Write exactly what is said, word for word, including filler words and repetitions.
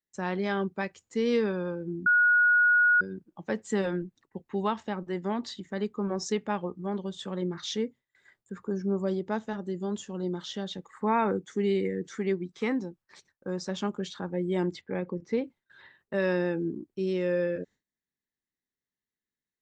Ça allait impacter, hem, heu, en fait, hem, pour pouvoir faire des ventes, il fallait commencer par, heu, vendre sur les marchés. Sauf que je me voyais pas faire des ventes sur les marchés à chaque fois, heu, tous les, heu, tous les week-ends, heu, sachant que je travaillais un petit peu à côté. Hem et heu